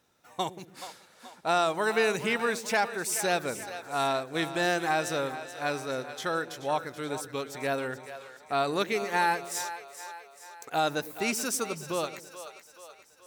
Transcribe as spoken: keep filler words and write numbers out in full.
home. Uh, we're going to be in Hebrews chapter seven. Uh, we've been, as a as a church, walking through this book together, uh, looking at uh, the thesis of the book